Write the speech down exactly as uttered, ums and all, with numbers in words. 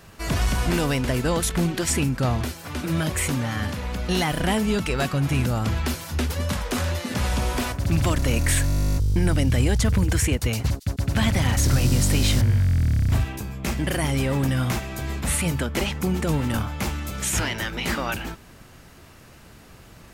noventa y dos punto cinco. Máxima, la radio que va contigo. Vortex noventa y ocho punto siete. Badass Radio Station. Radio uno, ciento tres punto uno. Suena mejor.